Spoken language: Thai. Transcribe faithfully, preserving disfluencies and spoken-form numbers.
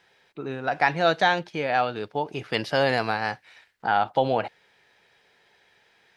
หรือละการที่เราจ้าง เค โอ แอล หรือพวก Influencer เนี่ยมา อ่า โพรโมต